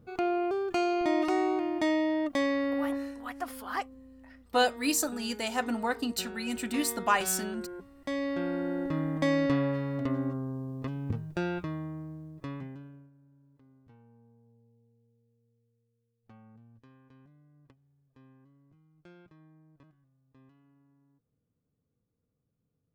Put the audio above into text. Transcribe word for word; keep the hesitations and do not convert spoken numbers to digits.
What? What the fuck? But recently, they have been working to reintroduce the bison.